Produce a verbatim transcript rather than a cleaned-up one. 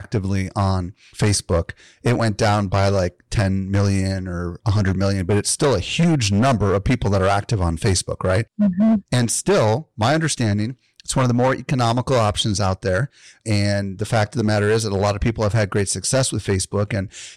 actively on Facebook, it went down by like ten million or one hundred million, but it's still a huge number of people that are active on Facebook, right? Mm-hmm. And still, my understanding, it's one of the more economical options out there. And the fact of the matter is that a lot of people have had great success with Facebook. And